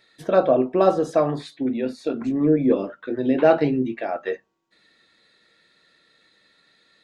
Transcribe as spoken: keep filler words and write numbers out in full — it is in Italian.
registrato al Plaza Sound Studios di New York nelle date indicate.